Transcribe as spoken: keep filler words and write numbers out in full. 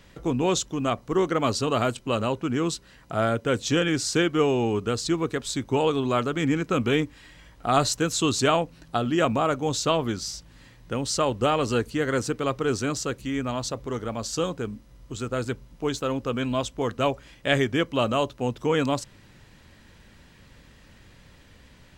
Conosco na programação da Rádio Planalto News, a Tatiane Seibel da Silva, que é psicóloga do Lar da Menina, e também a assistente social, a Liamara Gonçalves. Então, saudá-las aqui, agradecer pela presença aqui na nossa programação. Os detalhes depois estarão também no nosso portal r d planalto ponto com e a nossa